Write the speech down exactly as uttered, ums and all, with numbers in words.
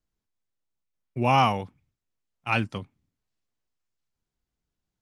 Wow, alto.